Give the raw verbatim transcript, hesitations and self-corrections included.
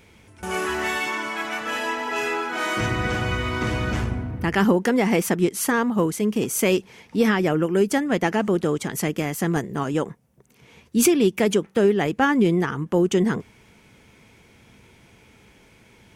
大家好，今日係十月三號星期四，以下由陸女真為大家報道詳細嘅新聞內容。以色列繼續對黎巴嫩南部進行